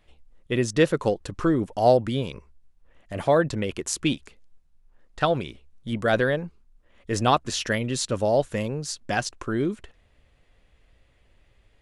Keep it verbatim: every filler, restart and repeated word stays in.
It is difficult to prove all being, and hard to make it speak. Tell me, ye brethren, is not the strangest of all things best proved?